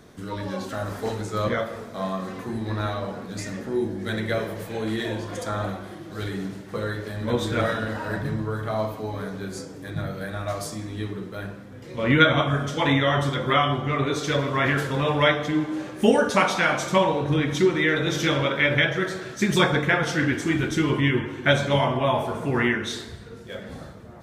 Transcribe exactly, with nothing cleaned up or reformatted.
Really just trying to focus up, yep. um, improve on how, just improve. We've been together for four years. It's time to really put everything that we learned, everything we worked hard for, and just end out, end out our season year with a bang. Well, you had one hundred twenty yards on the ground. We'll go to this gentleman right here, Khalil Wright, two, four touchdowns total, including two in the air. This gentleman, Ed Hendricks. Seems like the chemistry between the two of you has gone well for four years.